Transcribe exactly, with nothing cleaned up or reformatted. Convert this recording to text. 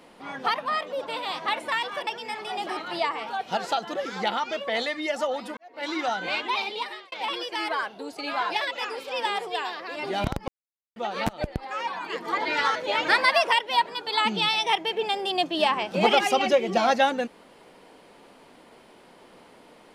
हर बार पीते हैं, हर साल सुनेगी नंदी ने दूध पिया है। हर साल तो नहीं, यहाँ पे पहले भी ऐसा हो चुका है, पहली बार है। यहाँ पे पहली बार, दूसरी बार, यहाँ पे दूसरी बार हुआ। यहाँ हम अभी घर पे अपने पिला के आए, घर पे भी नंदी ने पिया है। मतलब सब जगह जहाँ जहाँ